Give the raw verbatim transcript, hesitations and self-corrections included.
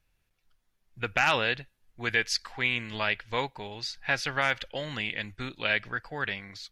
The ballad, with its Queen-like vocals, has survived only in bootleg recordings.